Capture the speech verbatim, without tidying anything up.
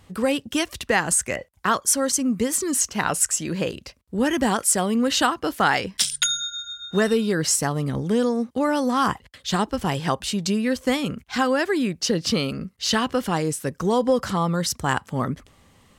Great gift basket. Outsourcing business tasks you hate. What about selling with Shopify? Whether you're selling a little or a lot, Shopify helps you do your thing, however you cha-ching. Shopify is the global commerce platform